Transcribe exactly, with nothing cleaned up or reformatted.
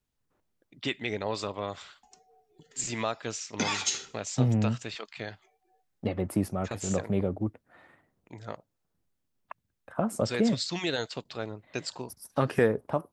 Geht mir genauso, aber sie mag es und dann, weißt du, Mhm. dachte ich, okay, Ja, wenn sie es mag, ist ja kannst doch du, mega gut. ja. Krass, So, jetzt okay. musst du mir deine Top drei nennen. Let's go. Okay, Top